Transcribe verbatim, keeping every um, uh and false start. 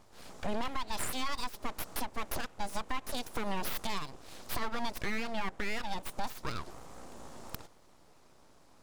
Remember, the seal is put to protect the zipper teeth from your skin. So when it's on your body, it's this way.